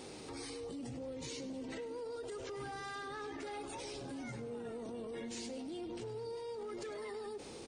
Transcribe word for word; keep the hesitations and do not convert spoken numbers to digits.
И больше не буду плакать, и больше не буду.